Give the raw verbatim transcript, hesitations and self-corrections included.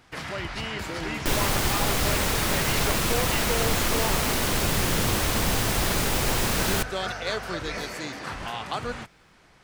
Play D's, so he's on the power play, and he's a forty-goal scorer. He's done everything this season. one hundred